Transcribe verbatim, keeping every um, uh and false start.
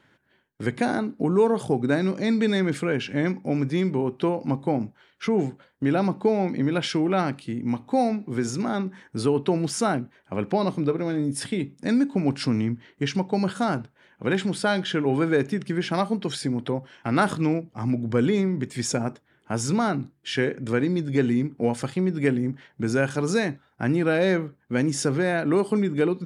וכאן הוא לא רחוק, דיינו אין ביניהם הפרש, הם עומדים באותו מקום. שוב, מילה מקום היא מילה שאולה, כי מקום וזמן זה אותו מושג, אבל פה אנחנו מדברים על נצחי, אין מקומות שונים, יש מקום אחד. אבל יש מושג של הווה ועתיד כפי שאנחנו תופסים אותו, אנחנו המוגבלים בתפיסת הזמן, שדברים מתגלים או הפכים מתגלים בזה אחר זה. אני רעב ואני שבע לא יכולים להתגלות